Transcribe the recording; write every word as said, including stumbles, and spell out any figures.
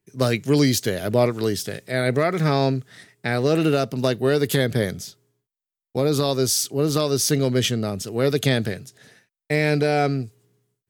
like release day. I bought it release day, and I brought it home and I loaded it up. I'm like, where are the campaigns? What is all this? What is all this single mission nonsense? Where are the campaigns? And um,